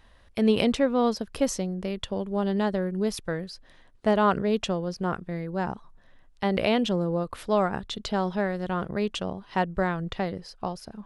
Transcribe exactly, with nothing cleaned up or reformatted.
In the intervals of kissing they told one another in whispers that Aunt Rachel was not very well, and Angela woke Flora to tell her that Aunt Rachel had brown titus also.